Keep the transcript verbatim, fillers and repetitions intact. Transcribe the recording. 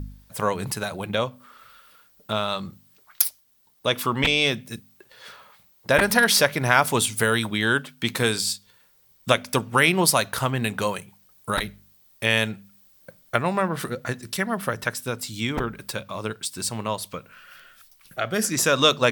throw into that window. Um, like for me, it, it, that entire second half was very weird because like the rain was like coming and going, right? And I don't remember. If, I can't remember if I texted that to you or to other to someone else, but I basically said, look, like